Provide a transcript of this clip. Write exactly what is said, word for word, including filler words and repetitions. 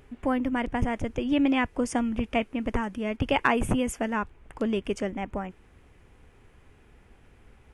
Point हमारे पास आ जाते हैं। ये मैंने आपको समरी टाइप में बता दिया है, ठीक है। आईसीएस वाला आपको लेके चलना है पॉइंट।